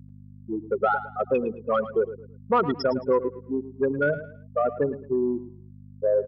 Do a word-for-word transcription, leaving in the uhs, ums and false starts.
for that. I think it's trying to, might be some sort of excuses in there, but I think the, the